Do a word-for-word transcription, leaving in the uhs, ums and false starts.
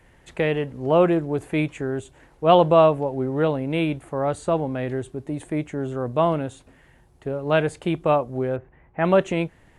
Loaded with features well above what we really need for us sublimators, but these features are a bonus to let us keep up with how much ink